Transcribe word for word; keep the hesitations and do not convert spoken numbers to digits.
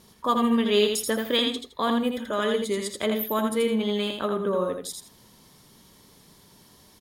commemorates the French ornithologist Alphonse Milne Awards.